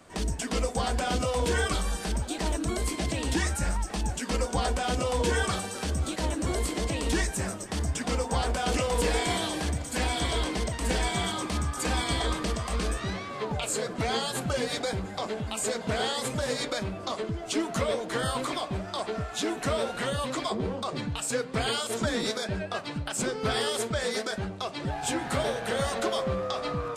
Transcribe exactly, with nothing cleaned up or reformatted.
You gonna wind down low. You gotta move to the beat. Get down. You gonna wind down low. You gotta move to the beat. Get down. You gonna wind down low. Down, down, down, down. I said bounce, baby. Uh, I said bounce, baby. Uh, you go, girl. Come on. Uh, you go, girl. Come on. Uh, I said bounce, baby. Uh, I said bounce, baby. Uh, you go, girl. Come on. Uh,